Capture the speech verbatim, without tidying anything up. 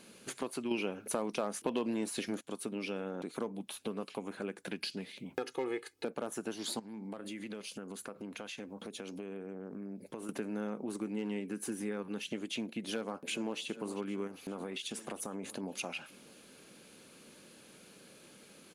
w procedurze cały czas. Podobnie jesteśmy w procedurze tych robót dodatkowych elektrycznych. I aczkolwiek te prace też już są bardziej widoczne w ostatnim czasie, bo chociażby pozytywne uzgodnienie i decyzje odnośnie wycinki drzewa przy moście pozwoliły na wejście z pracami w tym obszarze.